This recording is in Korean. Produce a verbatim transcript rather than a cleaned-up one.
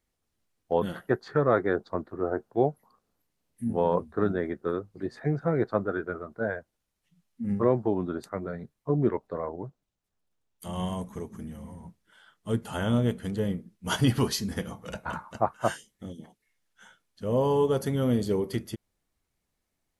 네. 어떻게 치열하게 전투를 했고, 뭐 음, 그런 얘기들 우리 생생하게 전달이 되는데 음. 그런 부분들이 상당히 흥미롭더라고요. 아, 그렇군요. 어, 다양하게 굉장히 많이 보시네요. 어, 저 같은 경우는 이제 오티티